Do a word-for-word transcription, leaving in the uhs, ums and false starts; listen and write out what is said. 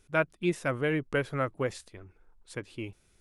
"That is a very personal question," said he.